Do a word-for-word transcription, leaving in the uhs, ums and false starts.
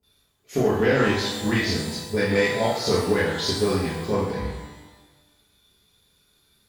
For various reasons, they may also wear civilian clothing.